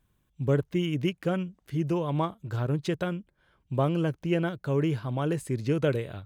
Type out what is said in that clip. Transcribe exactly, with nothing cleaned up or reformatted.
ᱵᱟᱹᱲᱛᱤ ᱤᱫᱤᱜ ᱠᱟᱱ ᱯᱷᱤ ᱫᱚ ᱟᱢᱟᱜ ᱜᱷᱟᱨᱚᱸᱡᱽ ᱪᱮᱛᱟᱱ ᱵᱟᱝ ᱞᱟᱹᱠᱛᱤᱭᱟᱱᱟᱜ ᱠᱟᱹᱣᱰᱤ ᱦᱟᱢᱟᱞᱮ ᱥᱤᱨᱡᱟᱹᱣ ᱫᱟᱲᱮᱭᱟᱜᱼᱟ ᱾